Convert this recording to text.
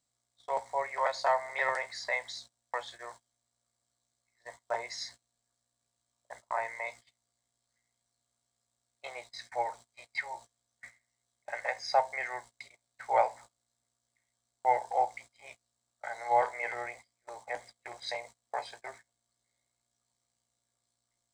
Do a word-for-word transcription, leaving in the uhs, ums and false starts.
So for U S R mirroring, same procedure is in place, and I make init for D two and add submirror D twelve. For O P T and war mirroring, you have to do same procedure.